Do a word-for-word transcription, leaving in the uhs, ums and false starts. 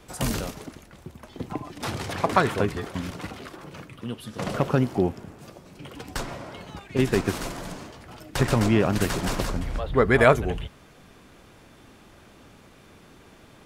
상자. 팝판 있어 이제. 응. 돈이 없으니까. 팝판 있고. 에이사 있겠어. 책상 위에 앉아 있거든 팝판이. 뭐야 왜 내가 주고?